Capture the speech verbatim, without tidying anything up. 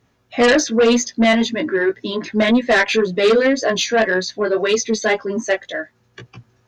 Harris Waste Management Group, Incorporated manufactures balers and shredders for the waste recycling sector.